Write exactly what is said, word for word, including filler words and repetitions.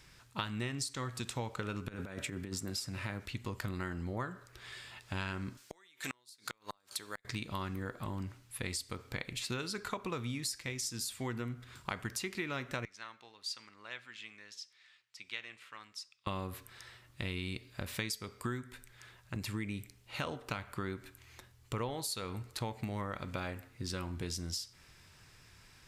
and then start to talk a little bit about your business and how people can learn more. Um, or you can also go live directly on your own Facebook page. So there's a couple of use cases for them. I particularly like that example of someone leveraging this to get in front of a, a Facebook group and to really help that group, but also talk more about his own business.